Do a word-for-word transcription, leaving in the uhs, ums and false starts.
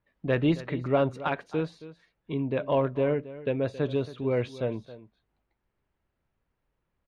The disk grants access in the order the messages were sent.